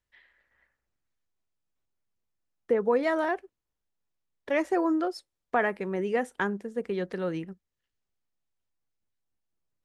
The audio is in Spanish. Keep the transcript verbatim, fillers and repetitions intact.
Te voy a dar tres segundos para que me digas antes de que yo te lo diga.